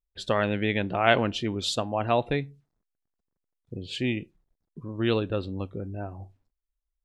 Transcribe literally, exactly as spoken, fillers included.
starting the vegan diet when she was somewhat healthy. Because she really doesn't look good now.